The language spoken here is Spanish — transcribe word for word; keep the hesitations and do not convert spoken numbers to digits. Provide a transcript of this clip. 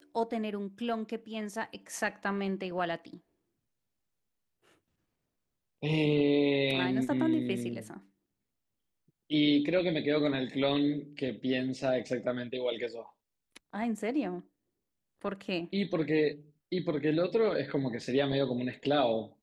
o tener un clon que piensa exactamente igual a ti? Eh, Ay, no está tan difícil eso. Y creo que me quedo con el clon que piensa exactamente igual que yo. Ah, ¿en serio? ¿Por qué? Y porque, y porque el otro es como que sería medio como un esclavo.